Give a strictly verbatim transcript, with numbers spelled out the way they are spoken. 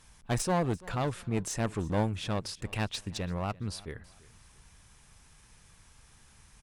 I saw that Kauf made several long shots to catch the general atmosphere.